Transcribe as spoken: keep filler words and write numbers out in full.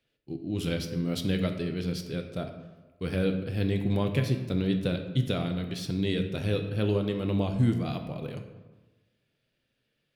useasti myös negatiivisesti, että kun he, he niin kuin mä oon käsittänyt itse, itse ainakin sen niin, että he, he luo nimenomaan hyvää paljon.